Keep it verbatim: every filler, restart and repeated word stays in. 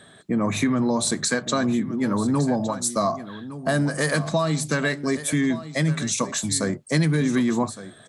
you know, human loss, et cetera. And, you, you know, no one wants that. And it applies directly to any construction site, anybody where you want.